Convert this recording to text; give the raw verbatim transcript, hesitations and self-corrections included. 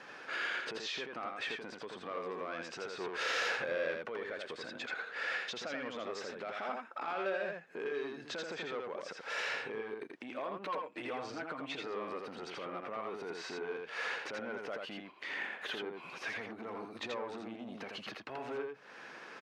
To jest świetna, świetny sposób na rozładowanie stresu, e, pojechać po sędziach. Czasami można dostać dacha, ale e, często się to opłaca. E, I on to, i on znakomicie zarządza tym zespołem. Naprawdę to jest e, trener taki, który tak jakby grał, działał z linii, taki typowy